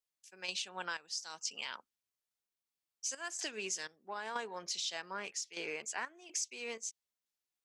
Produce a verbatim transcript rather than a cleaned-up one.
information when I was starting out. So that's the reason why I want to share my experience and the experience